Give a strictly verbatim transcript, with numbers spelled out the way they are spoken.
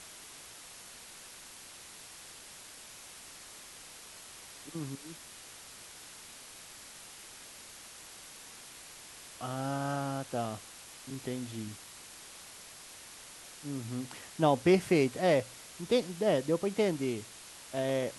Uhum. Ah, tá. Entendi. Uhum. Não, perfeito. É, enten é, deu pra entender. É,